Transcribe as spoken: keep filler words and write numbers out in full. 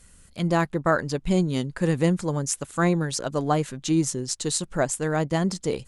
in Doctor Barton's opinion, could have influenced the framers of the life of Jesus to suppress their identity.